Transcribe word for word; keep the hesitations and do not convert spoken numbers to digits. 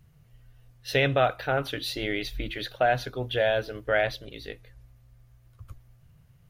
Sambach Concert Series features classical, jazz and brass music.